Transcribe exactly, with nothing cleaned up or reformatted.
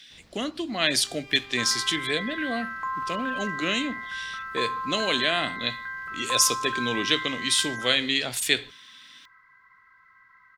Quanto mais competências tiver, melhor. Então é um ganho, é, não olhar, né, essa tecnologia, quando isso vai me afetar.